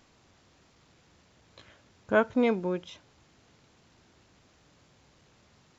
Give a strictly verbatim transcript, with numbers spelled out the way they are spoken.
как нибудь